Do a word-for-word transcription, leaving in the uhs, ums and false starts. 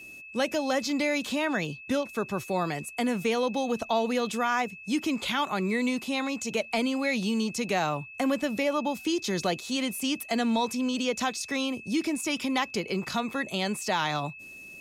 Like a legendary Camry, built for performance and available with all-wheel drive, you can count on your new Camry to get anywhere you need to go. And with available features like heated seats and a multimedia touchscreen, you can stay connected in comfort and style.